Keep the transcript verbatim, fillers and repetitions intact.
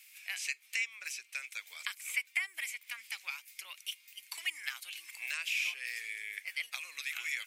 Settembre settantaquattro. Ah, settembre settantaquattro. E, e come è nato l'incontro? Nasce... Allora lo dico io,